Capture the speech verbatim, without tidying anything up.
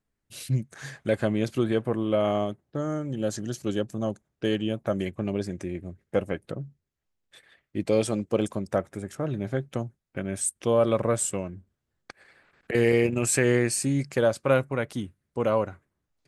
La camilla es producida por la tan, y la sífilis es producida por una bacteria también con nombre científico. Perfecto. Y todos son por el contacto sexual, en efecto. Tienes toda la razón. Eh, no sé si querás parar por aquí, por ahora.